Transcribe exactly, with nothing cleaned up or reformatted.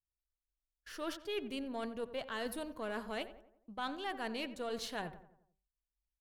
ষষ্ঠীর দিন মণ্ডপে আয়োজন করা হয় বাংলা গানের জলসার।